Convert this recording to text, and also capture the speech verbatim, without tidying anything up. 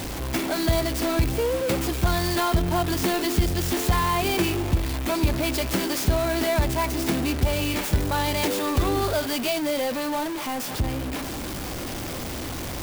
A mandatory fee to fund all the public services for society. From your paycheck to the store, there are taxes to be paid. It's the financial rule of the game that everyone has played.